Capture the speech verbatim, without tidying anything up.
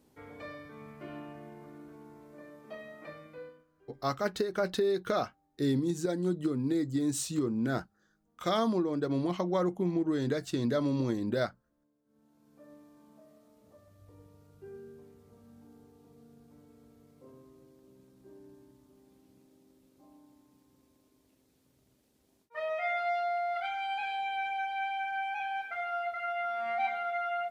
Akateekateeka emizannyo gyonna egy'ensi yonna kaamulonda mu mwaka gwa lukumi mu lwenda kyenda mu mwenda.